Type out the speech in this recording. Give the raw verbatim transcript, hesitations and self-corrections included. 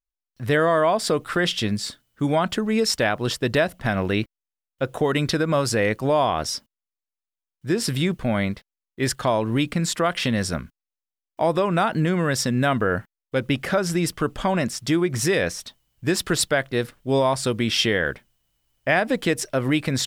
There are also Christians who want to reestablish the death penalty according to the Mosaic laws. This viewpoint is called Reconstructionism. Although not numerous in number, but because these proponents do exist, this perspective will also be shared. Advocates of Reconstructionism